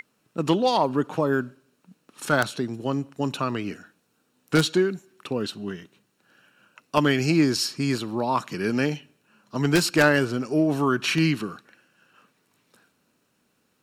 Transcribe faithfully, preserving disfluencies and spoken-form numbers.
The law required fasting one one time a year. This dude, twice a week. I mean, he is he's a rocket, isn't he? I mean, this guy is an overachiever.